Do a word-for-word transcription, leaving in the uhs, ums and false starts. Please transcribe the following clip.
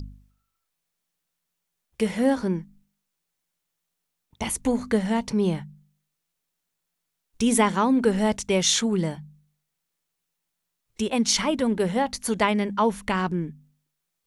Gehören. Das Buch gehört mir. Dieser Raum gehört der Schule. Die Entscheidung gehört zu deinen Aufgaben.